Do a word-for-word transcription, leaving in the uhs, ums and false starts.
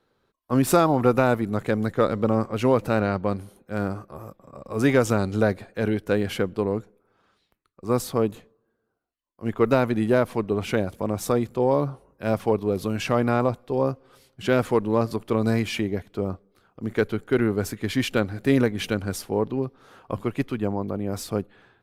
Ami számomra Dávidnak ennek a, ebben a, a Zsoltárában az igazán legerőteljesebb dolog, az az, hogy amikor Dávid így elfordul a saját panaszaitól, elfordul az önsajnálattól, és elfordul azoktól a nehézségektől, amiket ők körülveszik, és Isten, tényleg Istenhez fordul, akkor ki tudja mondani azt, hogy